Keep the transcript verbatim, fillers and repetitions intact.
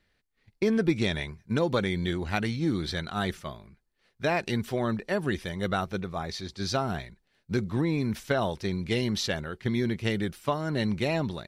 In the beginning, nobody knew how to use an iPhone. That informed everything about the device's design. The green felt in Game Center communicated fun and gambling.